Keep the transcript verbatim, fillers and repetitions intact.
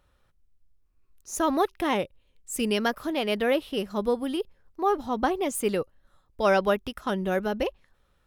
চমৎকাৰ! চিনেমাখন এনেদৰে শেষ হ'ব বুলি মই ভবাই নাছিলো। পৰৱৰ্তী খণ্ডৰ বাবে